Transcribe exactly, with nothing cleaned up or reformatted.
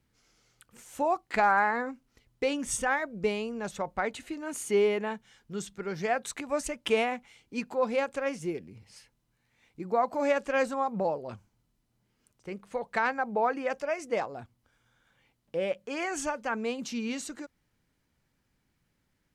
focar, pensar bem na sua parte financeira, nos projetos que você quer e correr atrás deles. Igual correr atrás de uma bola. Tem que focar na bola e ir atrás dela. É exatamente isso que eu